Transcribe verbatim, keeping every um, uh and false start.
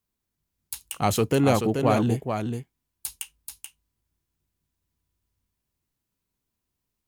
Àsọtẹ́lẹ̀ àkókò alẹ́.